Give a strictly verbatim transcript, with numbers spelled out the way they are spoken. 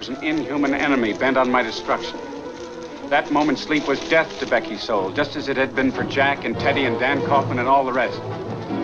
An inhuman enemy bent on my destruction. That moment's sleep was death to Becky's soul, just as it had been for Jack and Teddy and Dan Kaufman and all the rest.